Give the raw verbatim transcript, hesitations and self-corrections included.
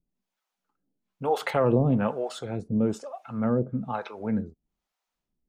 North Carolina also has the most American Idol winners.